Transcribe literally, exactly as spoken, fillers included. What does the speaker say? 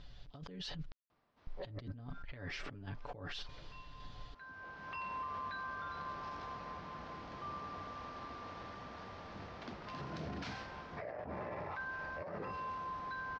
Others have and did not perish from that course.